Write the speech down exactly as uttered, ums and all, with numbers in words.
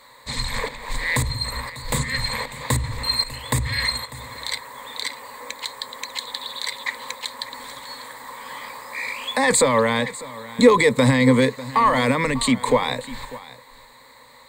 That's all right. You'll get the hang of it. All right, I'm gonna keep quiet.